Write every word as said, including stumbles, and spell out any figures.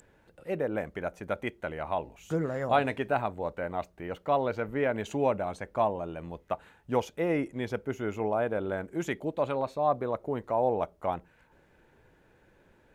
Edelleen pidät sitä titteliä hallussa. Kyllä, joo. Ainakin tähän vuoteen asti. Jos Kalle sen vie, niin suodaan se Kallelle, mutta jos ei, niin se pysyy sulla edelleen. yhdeksänkymmentäkuusi Saabilla kuinka ollakaan.